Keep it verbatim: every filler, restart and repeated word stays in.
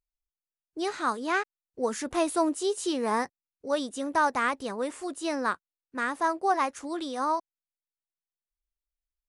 你好呀，我是配送机器人，我已经到达点位附近了，麻烦过来处理哦。